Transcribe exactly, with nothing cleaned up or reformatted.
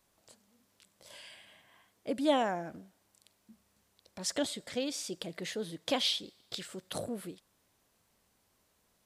Eh bien, parce qu'un secret, c'est quelque chose de caché qu'il faut trouver.